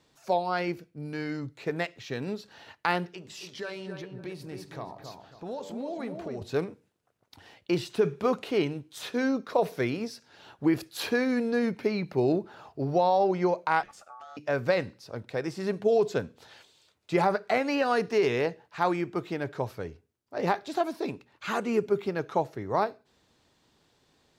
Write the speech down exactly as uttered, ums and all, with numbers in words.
five new connections and exchange business cards. But what's more important is to book in two coffees with two new people while you're at the event. Okay, this is important. Do you have any idea how you book in a coffee? Hey, just have a think. How do you book in a coffee, right?